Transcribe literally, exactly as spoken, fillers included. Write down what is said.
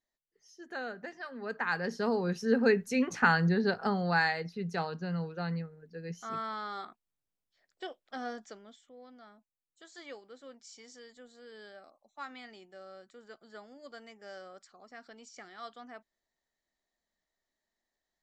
是的，但是我打的时候，我是会经常就是摁歪去矫正的，我不知道你有没有这个习惯。啊，就呃，怎么说呢？就是有的时候其实就是画面里的，就人人物的那个朝向和你想要的状态